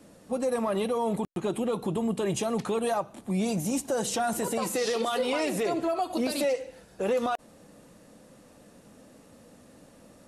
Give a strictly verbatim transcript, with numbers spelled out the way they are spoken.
de remanieră o încurcătură cu domnul Tăricianu, căruia există șanse să îi se remanieze. Se întâmplă, mă, cu Tăricianu?